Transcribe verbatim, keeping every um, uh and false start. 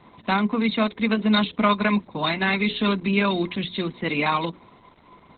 Stanković otkriva za naš program ko je najviše odbijao učešće u serijalu